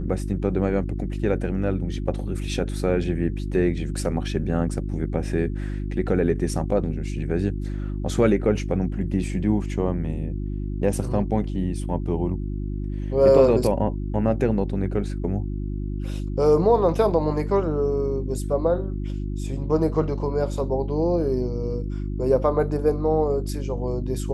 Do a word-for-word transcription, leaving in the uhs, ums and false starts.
Bah, c'était une période de ma vie un peu compliquée, la terminale, donc j'ai pas trop réfléchi à tout ça. J'ai vu Epitech, j'ai vu que ça marchait bien, que ça pouvait passer, que l'école, elle était sympa, donc je me suis dit, vas-y. En soi, l'école, je suis pas non plus déçu de ouf, tu vois, mais il y a certains Mhm. points qui sont un peu relous. Ouais, Et toi, ouais, dans bah, ton- en, en interne dans ton école, c'est comment? Euh, moi, en interne, dans mon école, euh, bah, c'est pas mal. C'est une bonne école de commerce à Bordeaux et euh, bah, il y a pas mal d'événements, euh, tu sais, genre euh, des soirées.